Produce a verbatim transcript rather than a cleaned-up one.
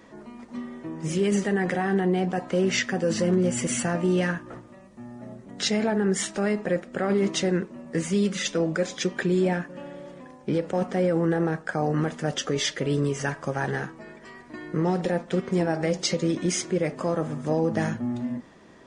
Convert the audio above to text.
Zvijezdana grana neba teška do zemlje se savija, čela nam stoje pred proljećem, zid što u grču klija, ljepota je u nama kao u mrtvačkoj škrinji zakovana. Modra tutnjeva večeri ispire korov voda,